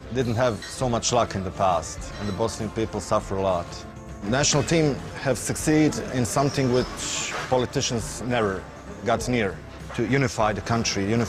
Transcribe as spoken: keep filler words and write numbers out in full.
Didn't have so much luck in the past, and the Bosnian people suffer a lot. National team have succeeded in something which politicians never got near, to unify the country, unify